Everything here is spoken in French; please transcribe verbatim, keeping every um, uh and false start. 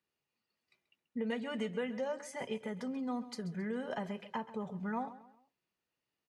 Le maillot des Bulldogs est à dominante bleue avec apports blancs.